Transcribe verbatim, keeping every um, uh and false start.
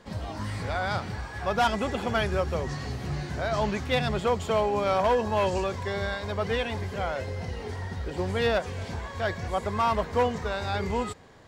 Ja, ja. Maar daarom doet de gemeente dat ook. He, om die kermis ook zo uh, hoog mogelijk uh, in de waardering te krijgen. Dus hoe meer, kijk, wat er maandag komt en, en woensdag.